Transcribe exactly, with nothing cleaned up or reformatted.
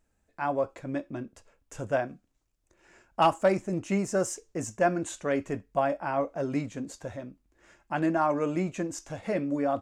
our commitment to them. Our faith in Jesus is demonstrated by our allegiance to him. And in our allegiance to him, we are